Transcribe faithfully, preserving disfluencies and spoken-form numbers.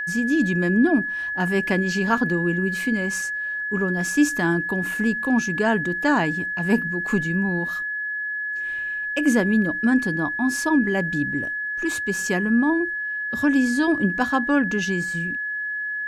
Zidi du même nom, avec Annie Girardot et Louis de Funès, où l'on assiste à un conflit conjugal de taille, avec beaucoup d'humour. Examinons maintenant ensemble la Bible. Plus spécialement, relisons une parabole de Jésus,